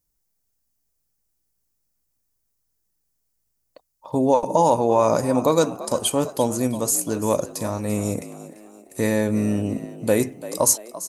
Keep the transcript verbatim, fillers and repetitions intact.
هو اه هو هي مجرد ت- شوية تنظيم بس للوقت يعني. أم، بقيت أصحى